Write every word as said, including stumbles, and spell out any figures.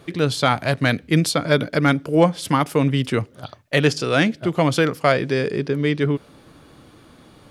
udviklet sig, at man, indser, at, at man bruger smartphone-video ja. alle steder, ikke? Du ja. kommer selv fra et, et, et mediehus.